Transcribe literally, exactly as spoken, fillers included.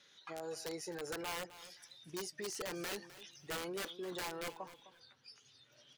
यहाँ से सही से नजर ना आए। बीस बीस एम एल देंगे अपने जानवरों को।